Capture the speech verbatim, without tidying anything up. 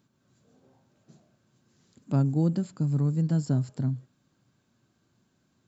погода в коврове на завтра